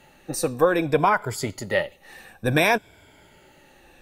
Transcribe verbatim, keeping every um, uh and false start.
subverting democracy today. The man